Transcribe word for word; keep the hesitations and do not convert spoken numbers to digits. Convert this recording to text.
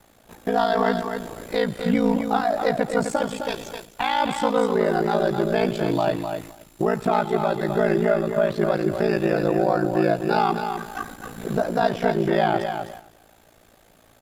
In other words, if you, uh, if it's a substance absolutely in another dimension, like we're talking about the good and you have a question about infinity or the war in Vietnam, th that shouldn't be asked.